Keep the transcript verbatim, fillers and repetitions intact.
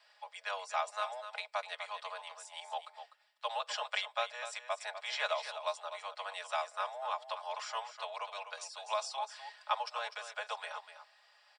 Po videozáznamu, prípadne vyhotovením snímok. V tom lepšom prípade si pacient vyžiadal súhlas na vyhotovenie záznamu a v tom horšom to urobil bez súhlasu a možno aj bez vedomia.